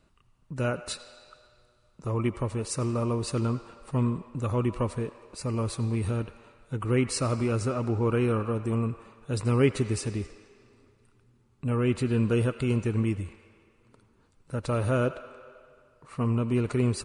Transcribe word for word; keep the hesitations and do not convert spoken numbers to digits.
that the Holy Prophet sallallahu alaihi wasallam, from the Holy Prophet sallallahu alaihi wasallam, we heard a great Sahabi as Abu Hurairah radhiyallahu anhu has narrated this hadith, narrated in Bayhaqi and Tirmidhi, that I heard from Nabi al-Kareem